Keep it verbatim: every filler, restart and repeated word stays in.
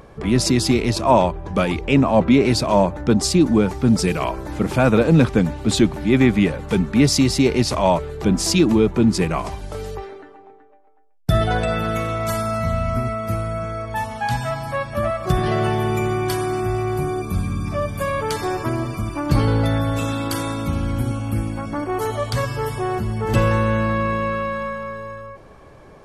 B C C S A by n a b s a punt co punt z a. Vir verdere inligting besoek w w w punt b c c s a punt co punt z a.